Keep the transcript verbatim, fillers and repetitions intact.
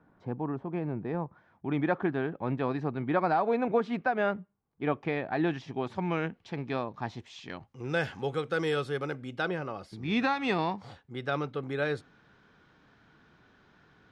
제보를 소개했는데요. 우리 미라클들 언제 어디서든 미라가 나오고 있는 곳이 있다면 이렇게 알려주시고 선물 챙겨 가십시오. 네, 목격담에 이어서 이번에 미담이 하나 왔습니다. 미담이요? 미담은 또 미라에서